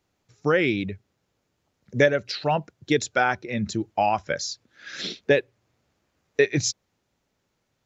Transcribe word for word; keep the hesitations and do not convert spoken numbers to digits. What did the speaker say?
afraid that if Trump gets back into office, that it's